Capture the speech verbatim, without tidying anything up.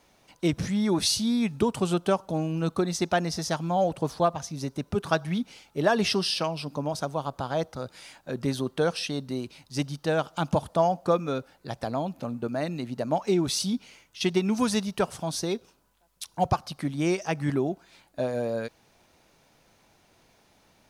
Et puis aussi d'autres auteurs qu'on ne connaissait pas nécessairement autrefois parce qu'ils étaient peu traduits. Et là, les choses changent. On commence à voir apparaître des auteurs chez des éditeurs importants comme La Talente dans le domaine, évidemment, et aussi chez des nouveaux éditeurs français, en particulier Agulot. Euh,